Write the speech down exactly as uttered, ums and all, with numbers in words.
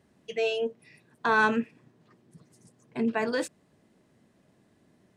breathing. Um, and by listening